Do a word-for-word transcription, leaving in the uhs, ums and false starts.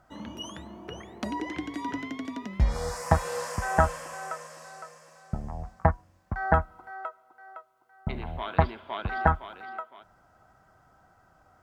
Ele é foda, ele é foda, ele é foda.